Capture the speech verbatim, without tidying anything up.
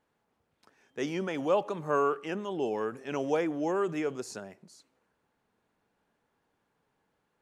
that you may welcome her in the Lord in a way worthy of the saints,